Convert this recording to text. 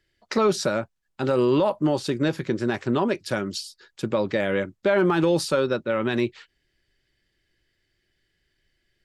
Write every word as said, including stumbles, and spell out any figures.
closer and a lot more significant in economic terms to Bulgaria. Bear in mind also that there are many